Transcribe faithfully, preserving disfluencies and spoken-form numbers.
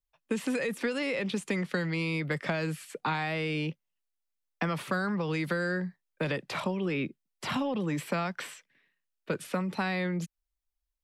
This is, it's really interesting for me because I am a firm believer that it totally, totally sucks. But sometimes